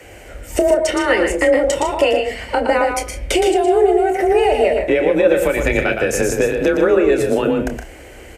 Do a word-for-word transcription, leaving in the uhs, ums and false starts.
Four times, and we're talking about Kim Jong-un in North Korea here. Yeah, well, the other funny thing about this is that there really is one